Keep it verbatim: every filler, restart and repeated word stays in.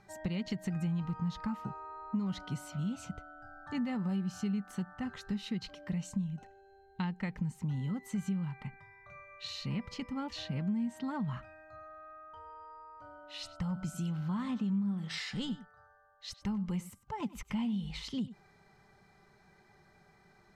спрячется где-нибудь на шкафу, ножки свесит и давай веселиться так, что щечки краснеют. А как насмеется зевака, шепчет волшебные слова. Чтоб зевали малыши, чтобы спать скорее шли.